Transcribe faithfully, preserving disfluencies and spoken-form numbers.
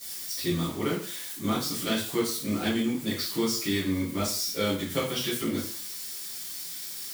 Thema, oder? Magst du vielleicht kurz einen ein Minuten Exkurs geben, was äh, die Pförtner Stiftung ist?